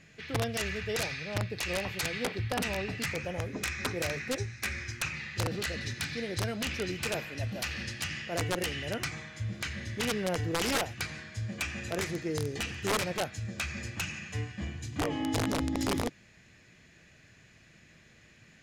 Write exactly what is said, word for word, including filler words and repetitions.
Esto va en gabinete grande, ¿no? Antes probamos el gabinete Tanoy, tipo Tanoy, que era este, y resulta que tiene que tener mucho litraje la caja para que rinda, ¿no? Miren la naturalidad, parece que estuvieron acá.